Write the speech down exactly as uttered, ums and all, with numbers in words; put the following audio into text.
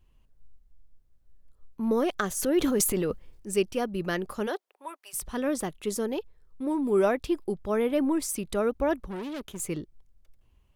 মই আচৰিত হৈছিলোঁ যেতিয়া বিমানখনত মোৰ পিছফালৰ যাত্ৰীজনে মোৰ মূৰৰ ঠিক ওপৰেৰে মোৰ ছীটৰ ওপৰত ভৰি ৰাখিছিল।